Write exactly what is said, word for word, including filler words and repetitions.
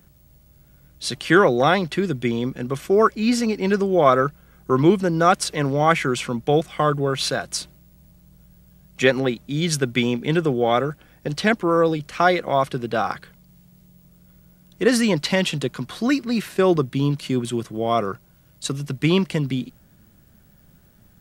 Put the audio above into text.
Secure a line to the beam, and before easing it into the water, remove the nuts and washers from both hardware sets. Gently ease the beam into the water and temporarily tie it off to the dock. It is the intention to completely fill the beam cubes with water so that the beam can be